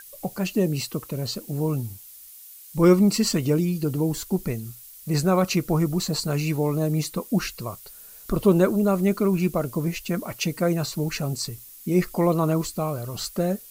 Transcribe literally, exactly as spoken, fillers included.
o každé místo, které se uvolní. Bojovníci se dělí do dvou skupin. Vyznavači pohybu se snaží volné místo uštvat, proto neúnavně krouží parkovištěm a čekají na svou šanci. Jejich kolona neustále roste